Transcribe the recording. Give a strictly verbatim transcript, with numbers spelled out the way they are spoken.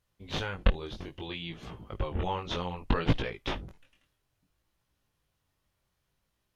Example is to believe about one's own birth date.